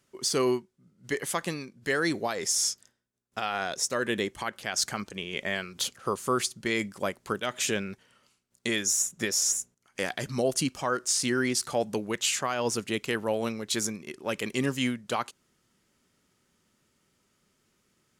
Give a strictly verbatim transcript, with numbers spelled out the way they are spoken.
so b- fucking Bari Weiss uh, started a podcast company, and her first big like production is this a multi-part series called The Witch Trials of J K Rowling, which is an like an interview doc